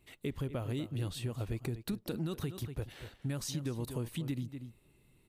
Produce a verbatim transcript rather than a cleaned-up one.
et préparé bien sûr avec toute notre équipe. Merci de votre fidélité.